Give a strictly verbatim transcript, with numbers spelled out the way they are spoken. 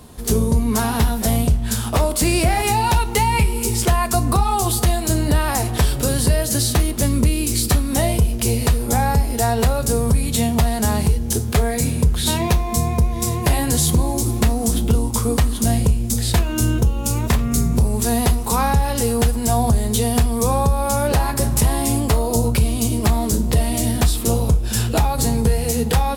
Through my vein, O T A days like a ghost in the night. Possess the sleeping beast to make it right. I love the region when I hit the brakes, and the smooth moves Blue Cruise makes. Moving quietly with no engine roar, like a tango king on the dance floor. Logs in bed, dogs